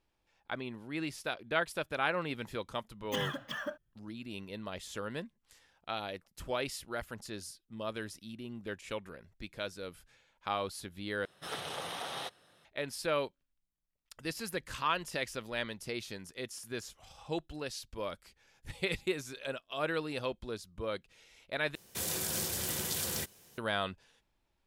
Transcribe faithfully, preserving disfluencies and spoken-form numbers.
I mean, really stuff, dark stuff that I don't even feel comfortable reading in my sermon. Uh, it twice references mothers eating their children because of how severe. And so this is the context of Lamentations. It's this hopeless book. It is an utterly hopeless book. And I think around